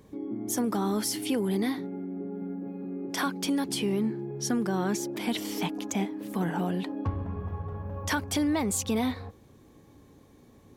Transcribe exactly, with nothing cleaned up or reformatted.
som ga oss fjordene. Takk til naturen som ga oss perfekte forhold. Takk til menneskene